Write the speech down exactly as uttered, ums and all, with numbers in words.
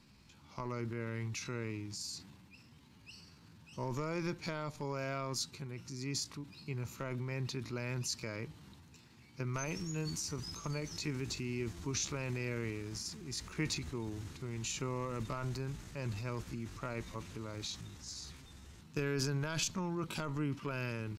hollow-bearing trees. Although the powerful owls can exist in a fragmented landscape, the maintenance of connectivity of bushland areas is critical to ensure abundant and healthy prey populations. There is a national recovery plan